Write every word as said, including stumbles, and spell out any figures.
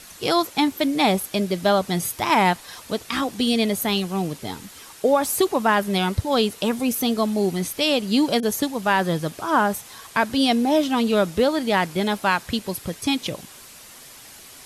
skills and finesse in developing staff without being in the same room with them or supervising their employees every single move. Instead, you as a supervisor, as a boss, are being measured on your ability to identify people's potential.